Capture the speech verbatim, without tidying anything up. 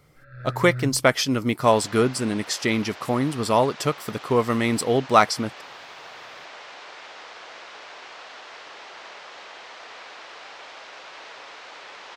A quick inspection of Mikal's goods and an exchange of coins was all it took for the Coevermain's old blacksmith.